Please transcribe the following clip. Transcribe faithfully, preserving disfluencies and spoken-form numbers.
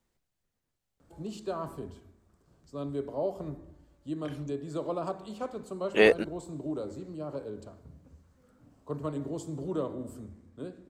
Nicht David, sondern wir brauchen jemanden, der diese Rolle hat. Ich hatte zum Beispiel einen großen Bruder, sieben Jahre älter. Konnte man den großen Bruder rufen. Ne?